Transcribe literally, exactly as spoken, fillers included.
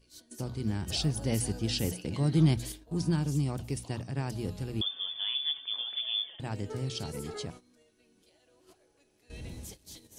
šezdeset šeste. godine uz Narodni orkestar radio televizije Radeta Jašarevića.